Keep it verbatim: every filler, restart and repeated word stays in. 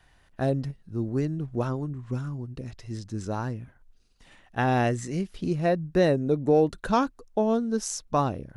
and the wind wound round at his desire, as if he had been the gold cock on the spire.